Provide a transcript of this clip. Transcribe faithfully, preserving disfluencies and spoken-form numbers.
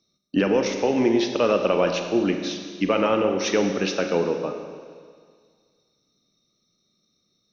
Llavors fou ministre de Treballs Públics i va anar a negociar un préstec a Europa.